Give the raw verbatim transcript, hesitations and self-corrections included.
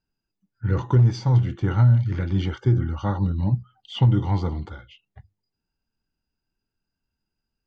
Leur connaissance du terrain et la légèreté de leur armement sont de grands avantages.